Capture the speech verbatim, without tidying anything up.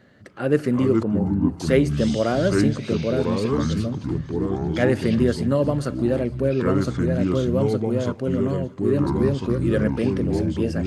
ha defendido como seis temporadas, cinco temporadas, no sé cuántas son, que ha defendido así, no, vamos a cuidar al pueblo, vamos a cuidar al pueblo, vamos a cuidar al pueblo, no, cuidemos, cuidemos, cuidemos, y de repente los empieza